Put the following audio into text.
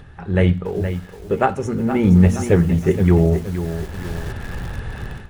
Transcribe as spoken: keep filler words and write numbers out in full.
label, but that doesn't mean necessarily that you're